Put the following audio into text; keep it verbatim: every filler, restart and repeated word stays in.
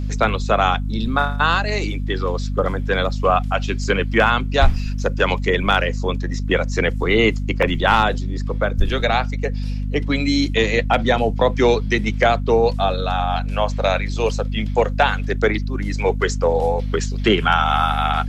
Quest'anno sarà il mare, inteso sicuramente nella sua accezione più ampia. Sappiamo che il mare è fonte di ispirazione poetica, di viaggi, di scoperte geografiche, e quindi eh, abbiamo proprio dedicato alla nostra risorsa più importante per il turismo questo, questo tema.